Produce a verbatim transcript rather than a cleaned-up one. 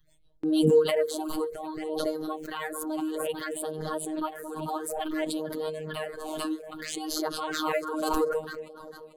मी गोलरक्षक होतो तेव्हा फ्रान्समधील एका संघासमोर फुटबॉल स्पर्धा जिंकल्यानंतर अक्षरशः शाळेत उडत होतो.